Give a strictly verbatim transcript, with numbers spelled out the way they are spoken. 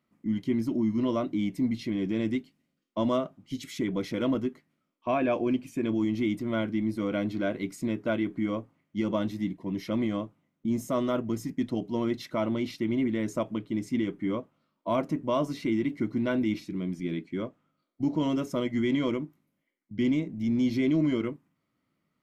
ülkemize uygun olan eğitim biçimini denedik ama hiçbir şey başaramadık. Hala on iki sene boyunca eğitim verdiğimiz öğrenciler eksi netler yapıyor, yabancı dil konuşamıyor. İnsanlar basit bir toplama ve çıkarma işlemini bile hesap makinesiyle yapıyor. Artık bazı şeyleri kökünden değiştirmemiz gerekiyor. Bu konuda sana güveniyorum. Beni dinleyeceğini umuyorum.